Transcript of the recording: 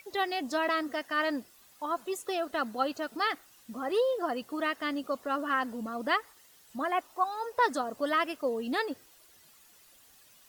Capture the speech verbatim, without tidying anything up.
Internet जडानका कारण अफिसको एउटा बैठकमा घरिघरि कुराकानीको प्रवाह घुमाउँदा मलाई कम त झर्को लागेको होइन नि।